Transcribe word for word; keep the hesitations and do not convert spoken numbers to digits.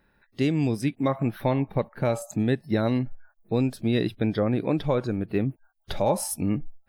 dem Musikmachen von Podcast mit Jan und mir. Ich bin Johnny und heute mit dem Thorsten.